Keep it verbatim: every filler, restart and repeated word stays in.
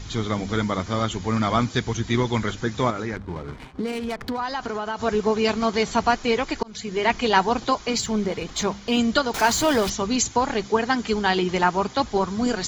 El hecho de la mujer embarazada supone un avance positivo con respecto a la ley actual. Ley actual aprobada por el gobierno de Zapatero, que considera que el aborto es un derecho. En todo caso, los obispos recuerdan que una ley del aborto, por muy restrictiva,